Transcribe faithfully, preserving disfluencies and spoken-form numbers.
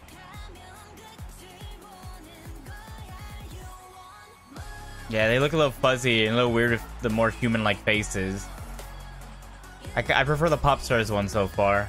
Yeah, they look a little fuzzy and a little weird with the more human-like faces. I, I prefer the Pop Stars one so far.